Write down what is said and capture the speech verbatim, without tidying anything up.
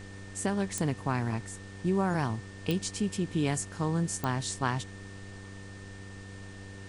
Celerx and Acquirex, U R L, https colon slash slash